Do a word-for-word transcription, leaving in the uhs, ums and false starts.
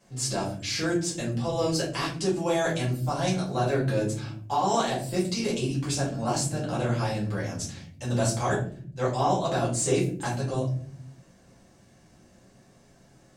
stuff, shirts and polos, activewear, and fine leather goods, all at fifty to eighty percent less than other high-end brands. And the best part? They're all about safe, ethical,